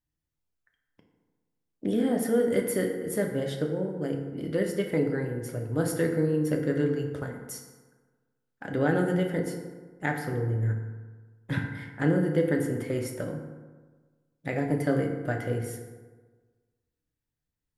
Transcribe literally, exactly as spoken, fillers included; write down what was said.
Yeah, so it- it's a it's a vegetable. Like there's different greens, like mustard greens, like they're literally plants. Uh, Do I know the difference? Absolutely not. I know the difference in taste though. Like I can tell it by taste.